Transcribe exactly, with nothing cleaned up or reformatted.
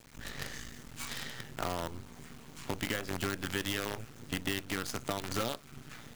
Um, hope you guys enjoyed the video. If you did, give us a thumbs up.